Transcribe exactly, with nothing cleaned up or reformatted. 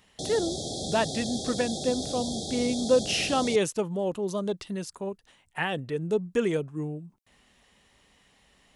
Still, that didn't prevent them from being the chummiest of mortals on the tennis court and in the billiard room.